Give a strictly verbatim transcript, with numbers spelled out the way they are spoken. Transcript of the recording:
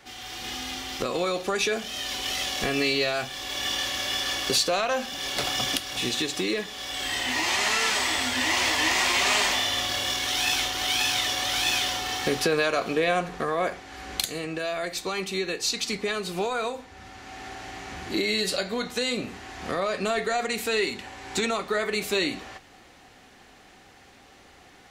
the oil pressure and the uh, the starter, which is just here. You turn that up and down, alright, and uh, I explained to you that sixty pounds of oil is a good thing, alright, no gravity feed, do not gravity feed.